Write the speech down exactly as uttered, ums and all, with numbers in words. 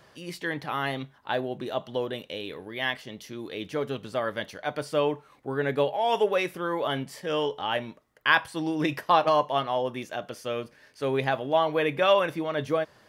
Eastern Time, I will be uploading a reaction to a JoJo's Bizarre Adventure episode. We're going to go all the way through until I'm absolutely caught up on all of these episodes. So we have a long way to go, and if you want to join